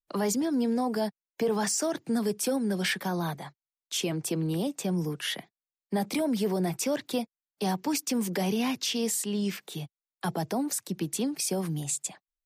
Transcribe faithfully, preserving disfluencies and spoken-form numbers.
Возьмем немного первосортного темного шоколада. Чем темнее, тем лучше. Натрем его на терке и опустим в горячие сливки, а потом вскипятим все вместе.